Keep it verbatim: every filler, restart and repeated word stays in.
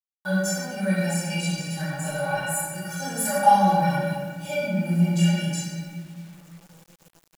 Until your investigation determines otherwise, the clues are all around you, hidden within trees.